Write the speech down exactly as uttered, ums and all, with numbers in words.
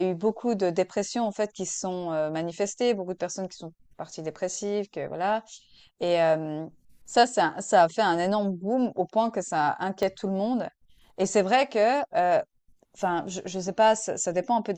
y a eu beaucoup de dépressions en fait qui se sont euh, manifestées, beaucoup de personnes qui sont parties dépressives, que voilà. Et euh, ça, ça, ça a fait un énorme boom au point que ça inquiète tout le monde. Et c'est vrai que, euh, enfin, je, je sais pas, ça, ça dépend un peu